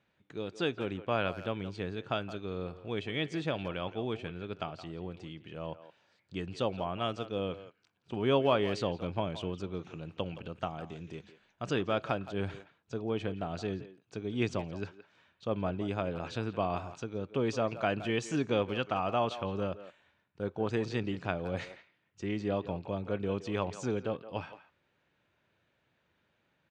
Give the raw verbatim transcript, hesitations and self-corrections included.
个这个礼拜啦，比较明显是看这个味全，因为之前我们聊过味全的这个打击的问题比较严重嘛，那这个左右外野手跟放野说这个可能洞比较大一点点。那这礼拜看就这个味全打线，这个叶总也是算蛮厉害的啦，就是把这个对上感觉四个比较打得到球的，对郭天信、李凯威、吉吉奥、巩冠跟刘基宏四个就哇。